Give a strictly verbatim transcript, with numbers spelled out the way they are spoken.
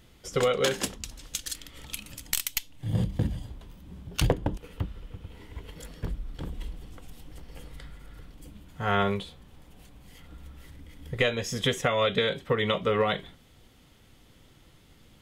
to work with. And again, this is just how I do it. It's probably not the right